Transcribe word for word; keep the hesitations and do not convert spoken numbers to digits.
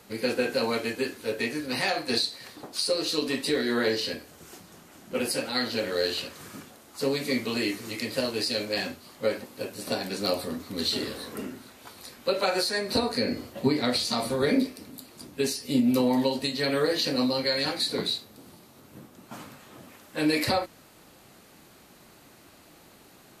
because that, that they didn't have this social deterioration. But it's in our generation. So we can believe, you can tell this young man, right, that the time is now for Mashiach. But by the same token, we are suffering this enormous degeneration among our youngsters. And they come